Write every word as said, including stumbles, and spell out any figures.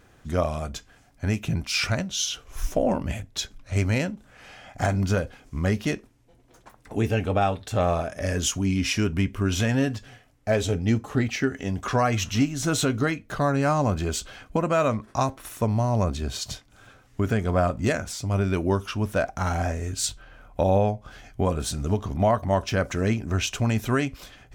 God, and he can transform it. Amen. And uh, make it, we think about uh, as we should be presented as a new creature in Christ Jesus, a great cardiologist. What about an ophthalmologist? We think about, yes, somebody that works with the eyes. All, well, it's in the book of Mark, Mark chapter eight, verse twenty-three.